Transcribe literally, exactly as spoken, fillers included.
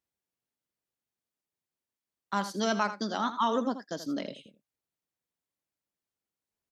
Aslında ve baktığın zaman Avrupa kıtasında yaşıyor.